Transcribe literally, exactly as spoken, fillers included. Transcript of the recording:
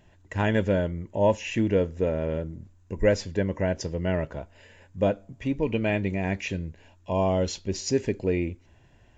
kind of an offshoot of the Progressive Democrats of America. But people demanding action are specifically